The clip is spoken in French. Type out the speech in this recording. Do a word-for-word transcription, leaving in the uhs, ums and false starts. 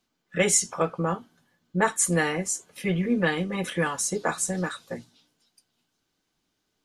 Réciproquement, Martinès fut lui-même influencé par Saint-Martin.